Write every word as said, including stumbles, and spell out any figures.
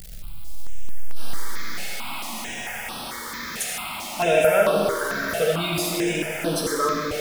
Hi everyone, I've got a new three D printed